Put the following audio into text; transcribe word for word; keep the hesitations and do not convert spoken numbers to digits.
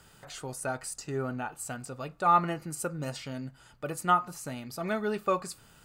Sexual sex too, and that sense of like dominance and submission, but it's not the same. So I'm going to really focus